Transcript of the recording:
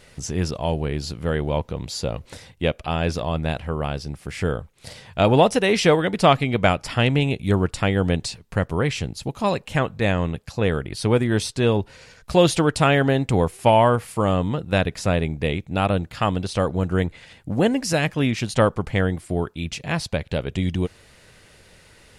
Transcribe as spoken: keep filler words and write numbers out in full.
is always very welcome. So, yep, eyes on that horizon for sure. Uh, well, on today's show, we're going to be talking about timing your retirement preparations. We'll call it countdown clarity. So whether you're still close to retirement or far from that exciting date, not uncommon to start wondering when exactly you should start preparing for each aspect of it. Do you do it